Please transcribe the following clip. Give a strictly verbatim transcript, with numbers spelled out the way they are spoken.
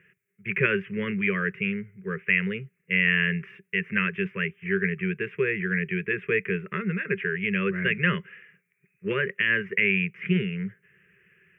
because, one, we are a team, we're a family, and it's not just like, you're going to do it this way, you're going to do it this way, because I'm the manager, you know, it's right. like, no, what as a team